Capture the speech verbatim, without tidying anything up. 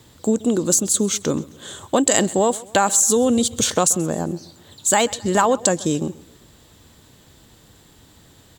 guten Gewissens zustimmen. Und der Entwurf darf so nicht beschlossen werden. Seid laut dagegen.